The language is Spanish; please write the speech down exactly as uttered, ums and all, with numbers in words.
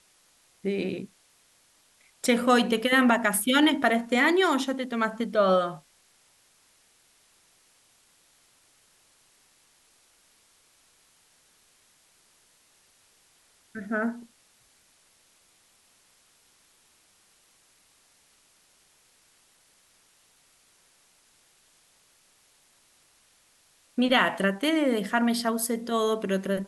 Sí. Che, Joy, ¿te quedan vacaciones para este año o ya te tomaste todo? Ajá. Mirá, traté de dejarme, ya usé todo, pero traté